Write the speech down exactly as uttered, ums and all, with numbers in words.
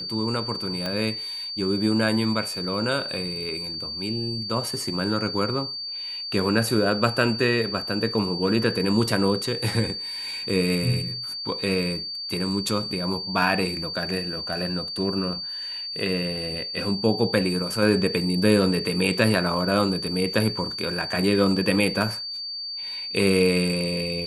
Tuve una oportunidad de, yo viví un año en Barcelona, eh, en el dos mil doce, si mal no recuerdo, que es una ciudad bastante, bastante cosmopolita, tiene mucha noche, eh, Mm. pu- eh, tiene muchos, digamos, bares y locales, locales nocturnos. Eh, es un poco peligroso de- dependiendo de dónde te metas y a la hora donde te metas y porque la calle donde te metas. Eh,